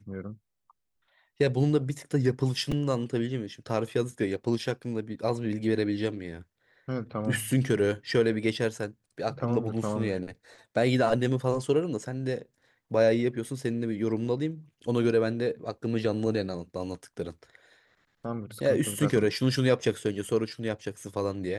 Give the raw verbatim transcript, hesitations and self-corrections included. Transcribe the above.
Bilmiyorum. Ya bunun da bir tık da yapılışını da anlatabileceğim mi? Şimdi tarifi yazdık ya, yapılış hakkında bir, az bir bilgi verebileceğim mi ya? Evet, tamam. Üstün körü şöyle bir geçersen bir aklımda Tamamdır, bulunsun tamamdır. yani. Belki de anneme falan sorarım da sen de bayağı iyi yapıyorsun. Senin de bir yorumunu alayım. Ona göre ben de aklımı canlanır yani anlat, anlattıkların. Tamamdır, Ya sıkıntı yok üstün zaten. körü şunu şunu yapacaksın önce sonra şunu yapacaksın falan